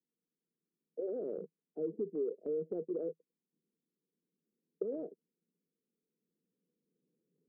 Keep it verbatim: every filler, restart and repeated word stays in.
É, aí tipo, é, satura... é,